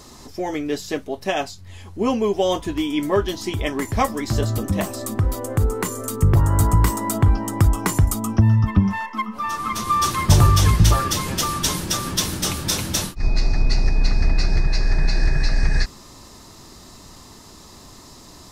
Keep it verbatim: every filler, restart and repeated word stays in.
Performing this simple test, we'll move on to the emergency and recovery system test.